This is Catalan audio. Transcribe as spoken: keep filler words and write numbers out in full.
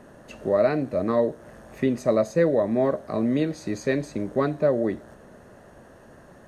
quaranta-nou fins a la seua mort el mil sis-cents cinquanta-vuit.